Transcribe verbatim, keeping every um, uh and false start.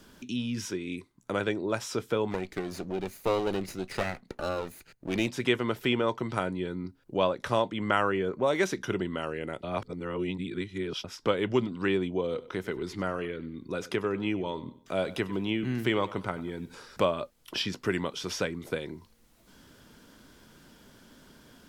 easy. And I think lesser filmmakers would have fallen into the trap of, we need to give him a female companion. Well, it can't be Marion. Well, I guess it could have been Marionette up, and they're immediately here. But it wouldn't really work if it was Marion. Let's give her a new one. Uh, give him a new mm. female companion. But she's pretty much the same thing.